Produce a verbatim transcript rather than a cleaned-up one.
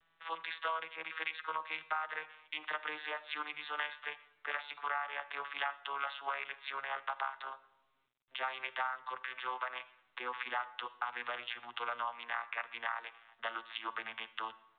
Fonti storiche riferiscono che il padre intraprese azioni disoneste per assicurare a Teofilatto la sua elezione al papato. Già in età ancor più giovane, Teofilatto aveva ricevuto la nomina a cardinale dallo zio Benedetto